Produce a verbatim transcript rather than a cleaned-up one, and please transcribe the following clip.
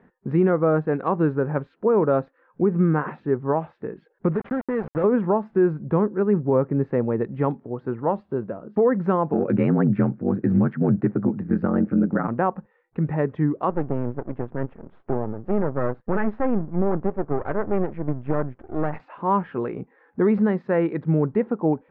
Xenoverse and others that have spoiled us with massive rosters. But the truth is, those rosters don't really work in the same way that Jump Force's roster does. For example, a game like Jump Force is much more difficult to design from the ground up compared to other games that we just mentioned, Storm and Xenoverse. When I say more difficult, I don't mean it should be judged less harshly. The reason I say it's more difficult